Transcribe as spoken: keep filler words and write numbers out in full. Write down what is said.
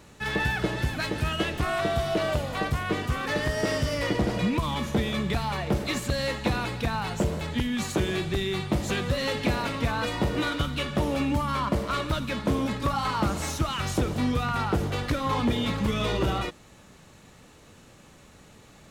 Morphine guy, il se carcasse. U C D se décarcasse. M'a moqué pour moi, a moqué pour toi. Soir se voit, comic world là.